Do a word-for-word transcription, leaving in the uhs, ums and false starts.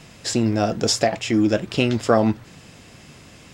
seen the, the statue that it came from.